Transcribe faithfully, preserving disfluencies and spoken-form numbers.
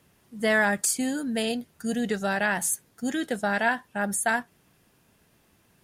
There are two main Gurudwaras: Gurudwara Ramsar